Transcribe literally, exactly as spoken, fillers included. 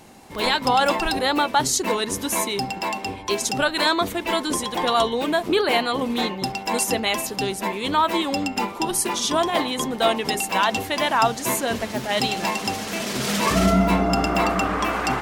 Foi agora o programa Bastidores do Circo. Este programa foi produzido pela aluna Milena Lumini, no semestre dois mil e nove e um do curso de jornalismo da Universidade Federal de Santa Catarina.